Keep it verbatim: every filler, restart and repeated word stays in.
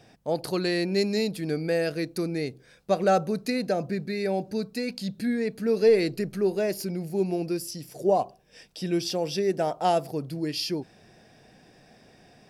Entre les nénés d'une mère étonnée par la beauté d'un bébé empoté qui pue et pleurait et déplorait ce nouveau monde si froid qui le changeait d'un havre doux et chaud.